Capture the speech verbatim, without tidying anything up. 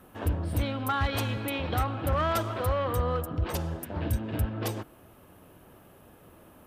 siêu mây bị đom tối tối